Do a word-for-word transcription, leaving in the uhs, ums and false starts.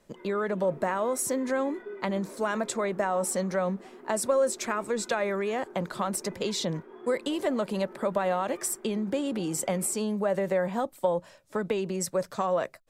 irritable bowel syndrome and inflammatory bowel syndrome, as well as traveler's diarrhea and constipation. We're even looking at probiotics in babies and seeing whether they're helpful for babies with colic.